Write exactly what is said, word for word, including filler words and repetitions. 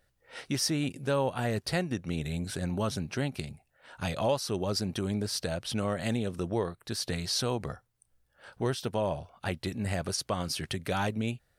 You see, though I attended meetings and wasn't drinking, I also wasn't doing the steps nor any of the work to stay sober. Worst of all, I didn't have a sponsor to guide me